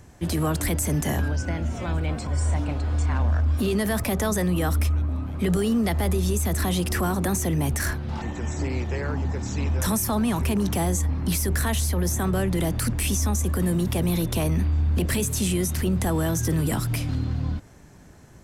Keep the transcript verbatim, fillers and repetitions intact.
du World Trade Center. Il est neuf heures quatorze à New York. Le Boeing n'a pas dévié sa trajectoire d'un seul mètre. Transformé en kamikaze, il se crache sur le symbole de la toute-puissance économique américaine, les prestigieuses Twin Towers de New York.